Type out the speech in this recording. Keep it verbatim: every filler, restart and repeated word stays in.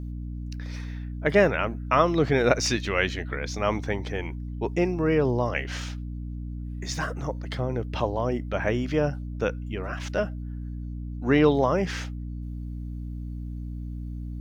Again, I'm I'm looking at that situation, Chris, and I'm thinking, well, in real life, is that not the kind of polite behaviour that you're after? Real life?